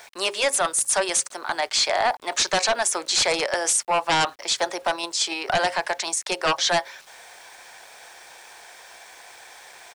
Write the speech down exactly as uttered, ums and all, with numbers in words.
nie wiedząc, co jest w tym aneksie, przytaczane są dzisiaj słowa świętej pamięci Lecha Kaczyńskiego, że